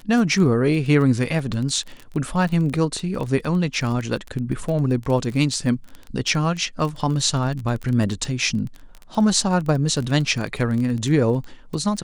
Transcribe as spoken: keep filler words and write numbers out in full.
No jury, hearing the evidence, would find him guilty of the only charge that could be formally brought against him, the charge of homicide by premeditation. Homicide by misadventure occurring in a duel was not